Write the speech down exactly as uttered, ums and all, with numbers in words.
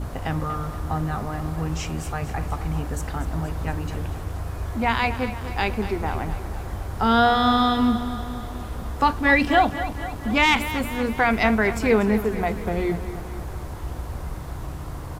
the Ember on that one when she's like, I fucking hate this cunt. I'm like, yeah, me too. Yeah, I could I could do that one. Um, fuck, marry, kill. Yes, this is from Ember too, and this is my fave.